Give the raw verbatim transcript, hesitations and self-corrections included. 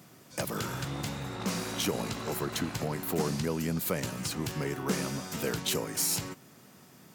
ever. Join over two point four million fans who've made Ram their choice.